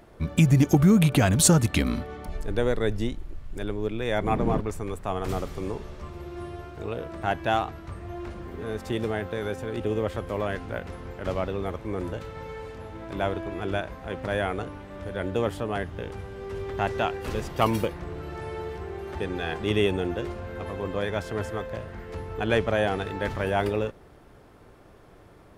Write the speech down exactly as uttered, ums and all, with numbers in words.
ഇതിനെ ഉപയോഗിക്കാനും സാധിക്കും. എൻ്റെ പേര് റജി. നിലമ്പൂരിൽ ഏറനാട് മാർബിൾസ് എന്ന സ്ഥാപനം നടത്തുന്നു. ഞങ്ങൾ ടാറ്റ സ്റ്റീലുമായിട്ട് ഏകദേശം ഇരുപത് വർഷത്തോളമായിട്ട് ഇടപാടുകൾ നടത്തുന്നുണ്ട്. എല്ലാവർക്കും നല്ല അഭിപ്രായമാണ്. രണ്ട് വർഷമായിട്ട് ടാറ്റയുടെ സ്റ്റമ്പ് പിന്നെ ഡീൽ ചെയ്യുന്നുണ്ട്. അപ്പോൾ കൊണ്ടുപോയ കസ്റ്റമേഴ്സിനൊക്കെ നല്ല അഭിപ്രായമാണ്. ഇതിൻ്റെ ട്രയാങ്കിൾ